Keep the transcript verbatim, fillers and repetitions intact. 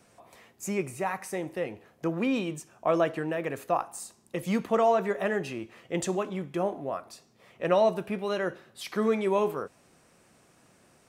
It's the exact same thing. The weeds are like your negative thoughts. If you put all of your energy into what you don't want and all of the people that are screwing you over,